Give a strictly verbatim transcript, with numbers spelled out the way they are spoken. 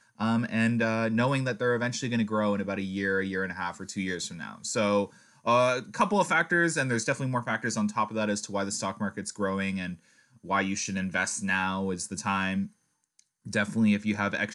um, and uh, knowing that they're eventually going to grow in about a year, a year and a half, or two years from now. So uh, a couple of factors, and there's definitely more factors on top of that as to why the stock market's growing and why you should invest now is the time. Definitely, if you have extra